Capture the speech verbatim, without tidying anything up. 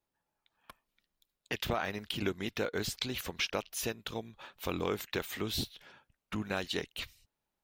Etwa einen Kilometer östlich vom Stadtzentrum verläuft der Fluss Dunajec.